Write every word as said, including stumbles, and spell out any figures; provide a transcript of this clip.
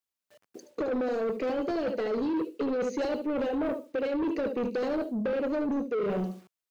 Com a alcalde a Tallinn inicià el programa Premi Capital Verda Europea.